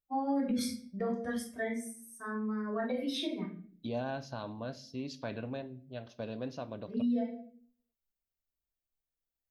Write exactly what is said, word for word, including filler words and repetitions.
Oh, dus- Doctor Strange sama WandaVision ya? Ya, sama si Spider-Man. Yang Spider-Man sama dokter. Iya,